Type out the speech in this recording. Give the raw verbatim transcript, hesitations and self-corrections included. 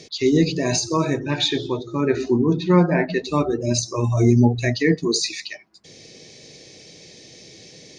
که یک دستگاه پخش خودکار فلوت را در کتاب دستگاه‌های مبتکر توصیف کرد.